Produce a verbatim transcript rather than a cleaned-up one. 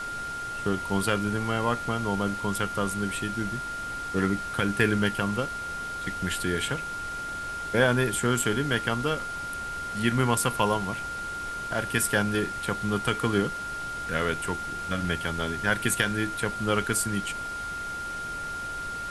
Şöyle konser dediğime bakma, normal bir konser tarzında bir şey değil. Böyle bir kaliteli mekanda çıkmıştı Yaşar. Ve yani şöyle söyleyeyim, mekanda yirmi masa falan var. Herkes kendi çapında takılıyor. Evet, çok güzel bir mekanda. Hani herkes kendi çapında rakısını içiyor.